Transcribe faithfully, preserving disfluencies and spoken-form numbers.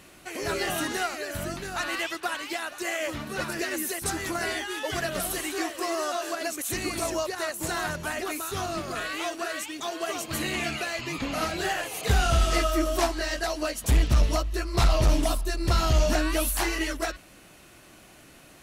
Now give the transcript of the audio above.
Now listen up, I need everybody out there. If you got a set you claim, or whatever city you from, let me see you blow up that sign, baby. Always, always ten, baby. Uh, let's go. If you from that always ten, throw up them O's, throw up them O's. Rep your city, rep